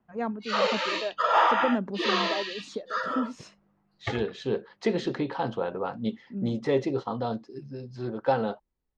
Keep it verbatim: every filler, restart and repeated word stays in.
要么就是他觉得这根本不是应该人写的东西。是是，这个是可以看出来的吧？你你在这个行当这这这个干了